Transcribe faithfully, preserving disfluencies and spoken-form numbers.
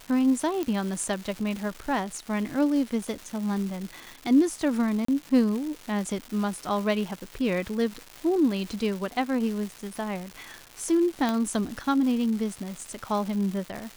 Her anxiety on the subject made her press for an early visit to London, and Mister Vernon, who, as it must already have appeared, lived only to do whatever he was desired, soon found some accommodating business to call him thither.